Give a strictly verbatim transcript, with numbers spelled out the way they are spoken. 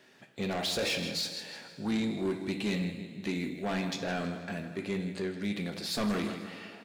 In our sessions, we would begin the wind down and begin the reading of the summary